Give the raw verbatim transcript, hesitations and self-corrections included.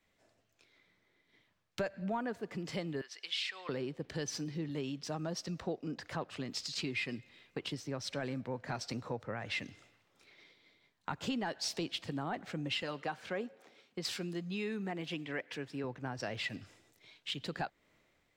But one of the contenders is surely the person who leads our most important cultural institution, which is the Australian Broadcasting Corporation. Our keynote speech tonight from Michelle Guthrie is from the new Managing Director of the organisation. She took up